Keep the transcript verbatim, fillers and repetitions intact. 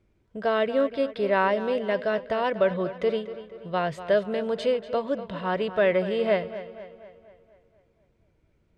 गाड़ियों के किराए में लगातार बढ़ोतरी वास्तव में मुझे बहुत भारी पड़ रही है।